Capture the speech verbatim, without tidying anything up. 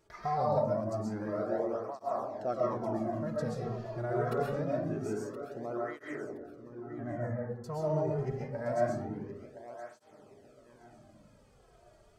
Right to me. And I represent this to my right ear. And I heard so many people asking me,